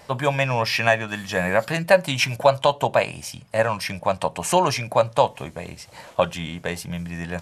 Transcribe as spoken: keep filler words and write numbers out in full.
più o meno uno scenario del genere, rappresentanti di cinquantotto paesi, erano cinquantotto, solo cinquantotto i paesi, oggi i paesi membri della